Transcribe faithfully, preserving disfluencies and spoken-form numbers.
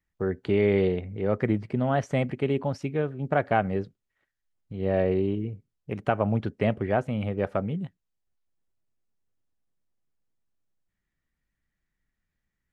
porque eu acredito que não é sempre que ele consiga vir pra cá mesmo. E aí, ele tava há muito tempo já sem rever a família?